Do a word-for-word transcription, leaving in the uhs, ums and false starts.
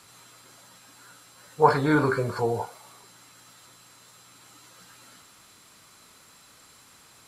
What are you looking for?